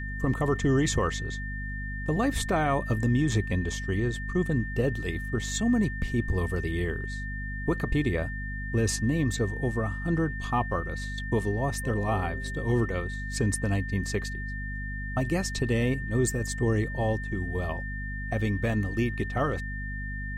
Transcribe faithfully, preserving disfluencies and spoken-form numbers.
from Cover two Resources. The lifestyle of the music industry has proven deadly for so many people over the years. Wikipedia lists names of over one hundred pop artists who have lost their lives to overdose since the nineteen sixties. My guest today knows that story all too well, having been the lead guitarist